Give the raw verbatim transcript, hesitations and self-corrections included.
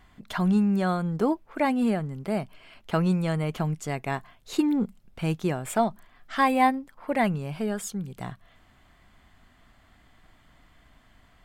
경인년도 호랑이 해였는데 경인년의 경자가 흰 백이어서 하얀 호랑이의 해였습니다.